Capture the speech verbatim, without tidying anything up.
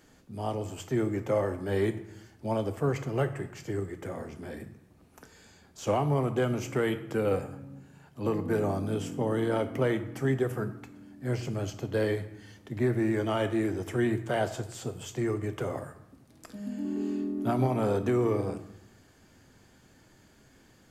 models of steel guitars made, one of the first electric steel guitars made. So I'm going to demonstrate uh, a little bit on this for you. I've played three different instruments today to give you an idea of the three facets of steel guitar. And I'm going to do a